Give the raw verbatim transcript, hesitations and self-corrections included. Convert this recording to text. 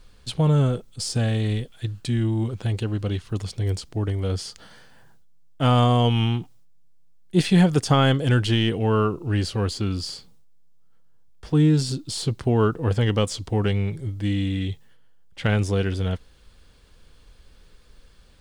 I just want to say I do thank everybody for listening and supporting this. Um, if you have the time, energy, or resources, please support or think about supporting the translators and